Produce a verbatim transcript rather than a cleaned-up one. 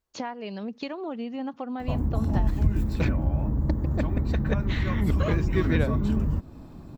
Chale, no me quiero morir de una forma bien tonta. Es que mira,